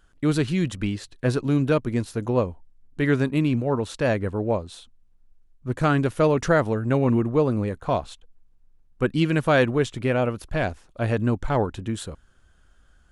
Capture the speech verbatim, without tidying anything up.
It was a huge beast as it loomed up against the glow, bigger than any mortal stag ever was. The kind of fellow traveler no one would willingly accost. But even if I had wished to get out of its path, I had no power to do so.